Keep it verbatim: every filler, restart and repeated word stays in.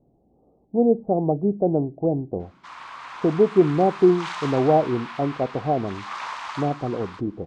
Ngunit sa magitan ng kwento, subukin nating unawain ang katotohanan na paloob dito.